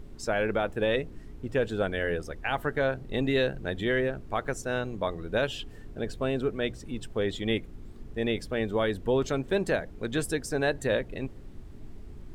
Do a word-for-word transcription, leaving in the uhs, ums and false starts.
excited about today, he touches on areas like Africa, India, Nigeria, Pakistan, Bangladesh, and explains what makes each place unique. Then he explains why he's bullish on fintech, logistics, and edtech, and